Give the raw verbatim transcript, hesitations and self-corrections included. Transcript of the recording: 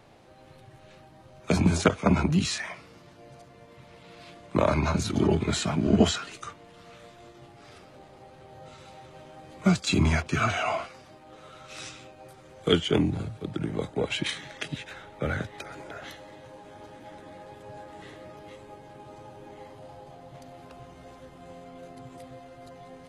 از نزاق ننديسه مع أنها زورون صاحب وصليك ما تجيني أتيارون عشان أدري معك ماشي كي رأيت عنها